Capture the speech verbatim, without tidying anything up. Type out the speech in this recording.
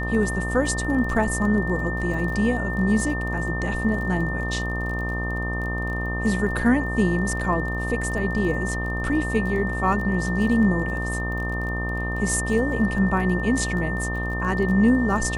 He was the first to impress on the world the idea of music as a definite language. His recurrent themes, called fixed ideas, prefigured Wagner's leading motives. His skill in combining instruments added new luster